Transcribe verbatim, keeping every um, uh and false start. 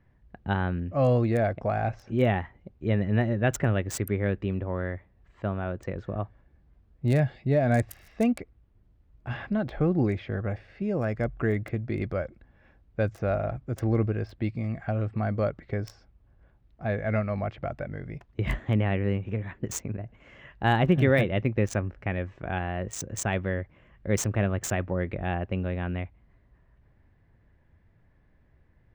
Um, oh yeah, Glass. Yeah, and and that, that's kind of like a superhero themed horror film, I would say as well. Yeah, yeah, and I think I'm not totally sure, but I feel like Upgrade could be, but that's uh that's a little bit of speaking out of my butt because I, I don't know much about that movie. Yeah, I know. I really need to get around to seeing that. Uh, I think you're right. I think there's some kind of uh, c- cyber or some kind of like cyborg uh, thing going on there.